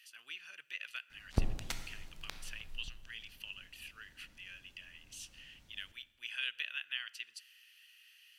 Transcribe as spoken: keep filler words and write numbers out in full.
Now, we've heard a bit of that narrative in the U K, but I would say it wasn't really followed through from the early days. You know, we, we heard a bit of that narrative in